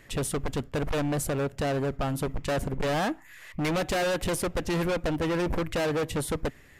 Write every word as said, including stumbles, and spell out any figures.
छह सौ पचहत्तर रुपये एम एस सर्वक चार हजार पाँच सौ पचास रुपया, नीमच चार हजार छह सौ पच्चीस रुपये, पंतजलि फूड चार हजार छह सौ